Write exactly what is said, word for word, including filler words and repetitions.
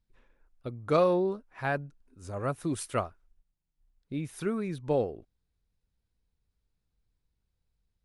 A goal had Zarathustra. He threw his ball.